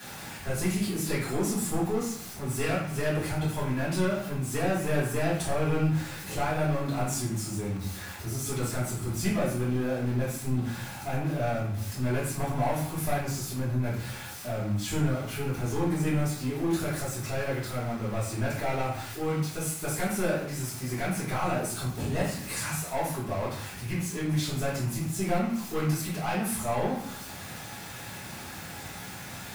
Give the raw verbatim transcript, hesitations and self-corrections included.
Tatsächlich ist der große Fokus und sehr, sehr bekannte Prominente in sehr, sehr, sehr teuren Kleidern und Anzügen zu sehen. Das ist so das ganze Prinzip. Also wenn dir in, den letzten, ein, äh, in der letzten Woche mal aufgefallen ist, dass du im Internet ähm, schöne, schöne Personen gesehen hast, die ultra krasse Kleider getragen haben, da war es die Met Gala. Und das, das ganze, dieses, diese ganze Gala ist komplett krass aufgebaut. Die gibt es irgendwie schon seit den siebzigern. Und es gibt eine Frau,